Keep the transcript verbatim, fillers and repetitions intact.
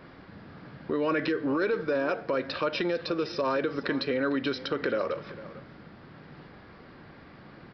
We want to get rid of that by touching it to the side of the container we just took it out of.